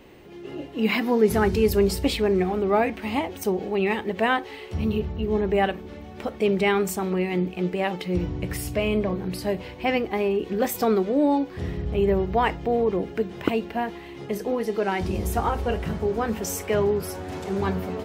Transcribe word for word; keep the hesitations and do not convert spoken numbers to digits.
you have all these ideas, when, especially when you're on the road perhaps, or when you're out and about, and you, you want to be able to put them down somewhere and, and be able to expand on them. So having a list on the wall, either a whiteboard or big paper, is always a good idea. So I've got a couple, one for skills and one for